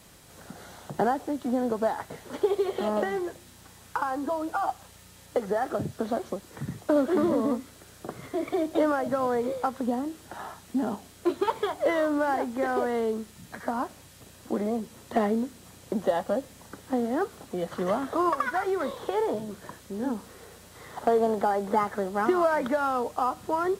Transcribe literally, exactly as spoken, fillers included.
And I think you're going to go back. um, then I'm going up. Exactly. Precisely. Oh, cool. Am I going up again? No. Am I going across? What do you mean? Diamond. Exactly. I am? Yes, you are. Oh, I thought you were kidding. No. So you're going to go exactly wrong. Do I go up one?